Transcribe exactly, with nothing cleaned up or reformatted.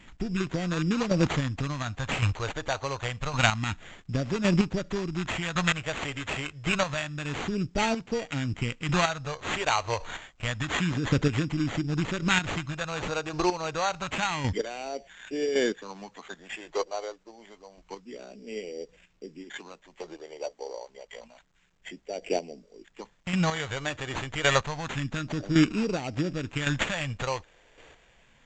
pubblicò nel millenovecentonovantacinque, spettacolo che è in programma da venerdì quattordici a domenica sedici di novembre. Sul palco anche Edoardo Siravo, che ha deciso, è stato gentilissimo di fermarsi qui da noi su Radio Bruno. Edoardo, ciao! Grazie, sono molto felice di tornare al Duce dopo un po' di anni e, e di, soprattutto di venire a Bologna, che è una città che amo molto. E noi ovviamente di sentire la tua voce intanto qui in radio, perché al centro